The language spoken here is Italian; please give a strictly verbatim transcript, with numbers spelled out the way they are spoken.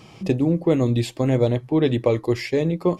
Dunque non disponeva neppure di palcoscenico